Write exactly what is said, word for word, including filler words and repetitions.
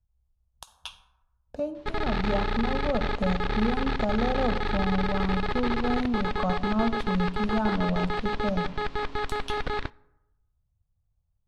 Piny ka dyak ma wot tek pien kalele opongो wang otul weng wi kot ma ocwe ki yamo wa ki pe.